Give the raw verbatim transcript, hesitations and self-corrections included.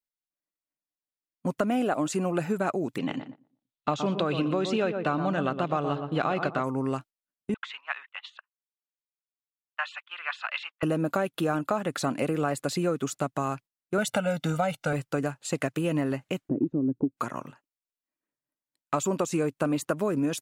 Mutta meillä on sinulle hyvä uutinen. Asuntoihin voi sijoittaa monella tavalla ja aikataululla, yksin ja yhdessä. Tässä kirjassa esittelemme kaikkiaan kahdeksan erilaista sijoitustapaa, joista löytyy vaihtoehtoja sekä pienelle että isolle kukkarolle. Asuntosijoittamista voi myös